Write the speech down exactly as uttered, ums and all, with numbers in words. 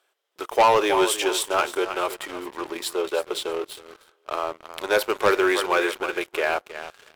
the quality was just not good enough to release those episodes. Um, and that's been part of the reason why there's been a big gap.